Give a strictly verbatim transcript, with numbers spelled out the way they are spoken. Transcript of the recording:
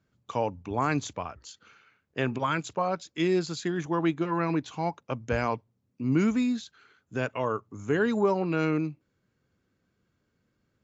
called Blind Spots. And Blind Spots is a series where we go around, we talk about movies that are very well known